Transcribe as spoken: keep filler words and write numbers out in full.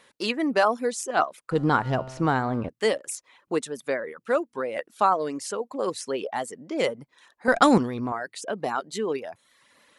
Even Belle herself could not help smiling at this, which was very appropriate, following so closely as it did her own remarks about Julia.